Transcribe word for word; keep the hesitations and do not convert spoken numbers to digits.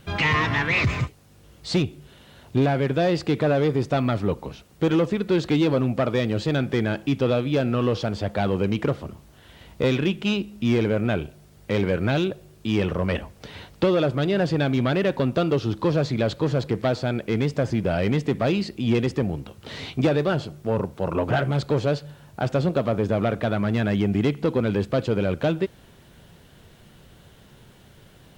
¿Cada vez? Sí. La verdad es que cada vez están más locos, pero lo cierto es que llevan un par de años en antena y todavía no los han sacado de micrófono. El Ricky y el Bernal, el Bernal y el Romero. Todas las mañanas en A Mi Manera contando sus cosas y las cosas que pasan en esta ciudad, en este país y en este mundo. Y además, por, por lograr más cosas, hasta son capaces de hablar cada mañana y en directo con el despacho del alcalde.